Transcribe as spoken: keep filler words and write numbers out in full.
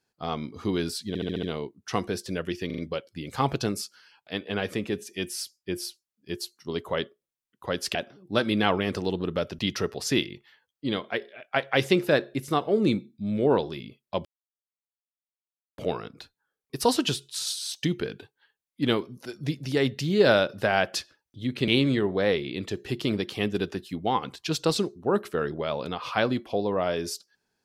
um, who is, you know, you know, Trumpist in everything but the incompetence. And and I think it's it's it's it's really quite quite scat. Let me now rant a little bit about the D C C C. You know, I, I I think that it's not only morally abhorrent, it's also just stupid. You know, the, the the idea that you can aim your way into picking the candidate that you want just doesn't work very well in a highly polarized